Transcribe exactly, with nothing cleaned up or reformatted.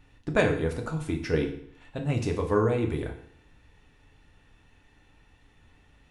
The berry of the coffee tree, a native of Arabia.